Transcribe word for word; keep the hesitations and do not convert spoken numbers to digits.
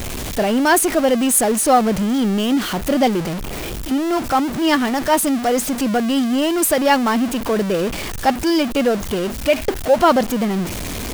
ತ್ರೈಮಾಸಿಕ ವರದಿ ಸಲ್ಸೋ ಅವಧಿ ಇನ್ನೇನ್ ಹತ್ರದಲ್ಲಿದೆ. ಇನ್ನು ಕಂಪ್ನಿಯ ಹಣಕಾಸಿನ ಪರಿಸ್ಥಿತಿ ಬಗ್ಗೆ ಏನೂ ಸರ್ಯಾಗ್ ಮಾಹಿತಿ ಕೊಡ್ದೆ ಕತ್ಲಲ್ಲಿಟ್ಟಿರೋದ್ಕೆ ಕೆಟ್ಟ್ ಕೋಪ ಬರ್ತಿದೆ ನಂಗೆ.